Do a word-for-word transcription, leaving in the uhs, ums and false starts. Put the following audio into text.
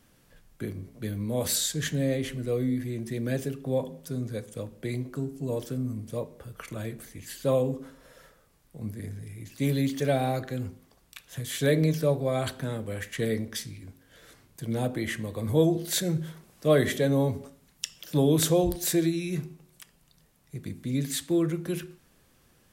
Beim, beim Massenschnee ist man da in die Mäder gewappnet und hat da Pinkel geladen und abgeschleift ins Tal und in die Tilly getragen. Es hat strenge Tage gegeben, aber es war schön. Daneben ist man holzen. Da ist dann noch die Losholzerei. Ich bin Bielsburger.